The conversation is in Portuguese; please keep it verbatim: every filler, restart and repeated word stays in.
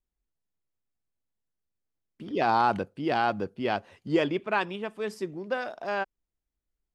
Piada, piada, piada. E ali, pra mim, já foi a segunda